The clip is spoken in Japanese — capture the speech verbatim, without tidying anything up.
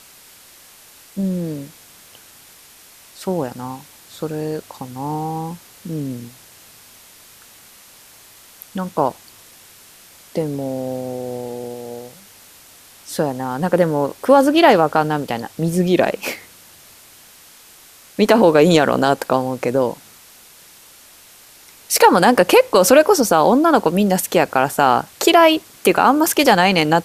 うん。そうやな。それかな。うん。なんか、でも、そうやな。なんかでも、食わず嫌いはあかんな、みたいな。水嫌い。見た方がいいんやろうな、とか思うけど。しかもなんか結構それこそさ、女の子みんな好きやからさ、嫌いっていうかあんま好きじゃないねんなっ